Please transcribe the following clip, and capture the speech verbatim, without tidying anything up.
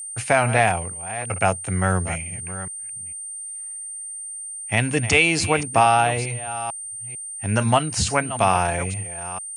found out about the mermaid. And the days went by, and the months went by,